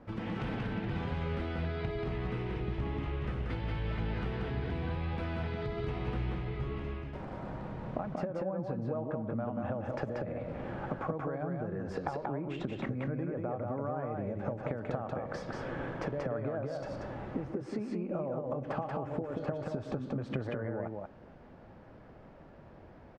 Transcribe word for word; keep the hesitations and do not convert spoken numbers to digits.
I'm Ted Owens, and welcome to Mountain Health Today, a program that is outreach to the community about a variety of healthcare topics. Today our guest is the C E O of Tahoe Forest Health System, Mister Harry White.